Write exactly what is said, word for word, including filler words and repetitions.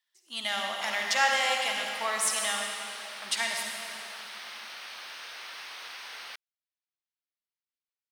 you know, energetic. And of course, you know, I'm trying to